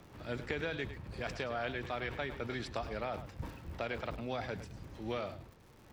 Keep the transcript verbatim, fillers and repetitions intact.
كذلك يحتوي على طريقي تدريج الطائرات. الطريق رقم واحد هو